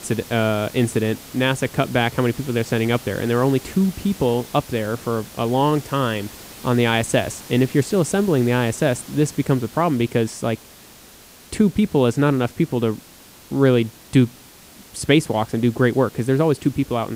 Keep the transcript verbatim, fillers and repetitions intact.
uh, incident, NASA cut back how many people they're sending up there. And there were only two people up there for a long time on the I S S. And if you're still assembling the I S S, this becomes a problem because, like, two people is not enough people to really do spacewalks and do great work, because there's always two people out in